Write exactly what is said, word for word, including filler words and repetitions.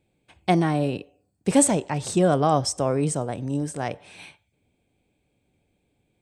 And I, because I, I hear a lot of stories or like news like